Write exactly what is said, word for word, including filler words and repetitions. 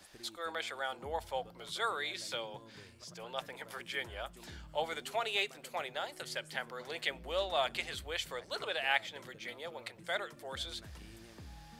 skirmish around Norfolk, Missouri, so still nothing in Virginia. Over the twenty-eighth and twenty-ninth of September, Lincoln will uh, get his wish for a little bit of action in Virginia when Confederate forces